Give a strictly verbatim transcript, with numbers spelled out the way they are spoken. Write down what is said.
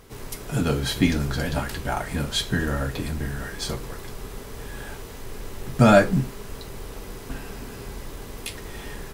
those feelings I talked about, you know, superiority, inferiority, so forth. But